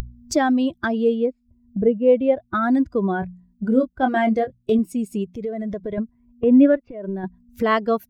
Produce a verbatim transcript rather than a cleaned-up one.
Chami I A S, brigadier Anand Kumar, group commander N C C Thiruvananthapuram എന്നിവർ ചേർന്ന് flag off